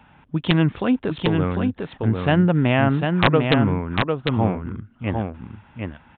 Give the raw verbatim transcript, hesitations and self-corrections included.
We can inflate this, we can balloon, inflate this balloon and send the man, send out, the of man the moon, out of the moon, out of the moon in it. In it.